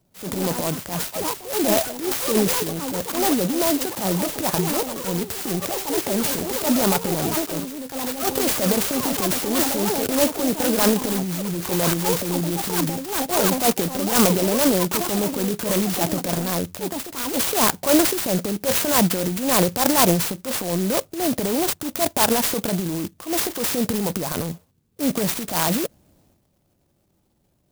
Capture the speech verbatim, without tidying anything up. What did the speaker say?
Il primo podcast ed è lip sync, una via di mezzo tra il doppiaggio o lip sync e il lip sync che abbiamo appena visto. Potreste aver sentito il lip sync in alcuni programmi televisivi come ad esempio in YouTube o in qualche programma di allenamento come quelli che ho realizzato per Nike, ossia quando si sente il personaggio originale parlare in sottofondo mentre uno speaker parla sopra di lui, come se fosse in primo piano. In questi casi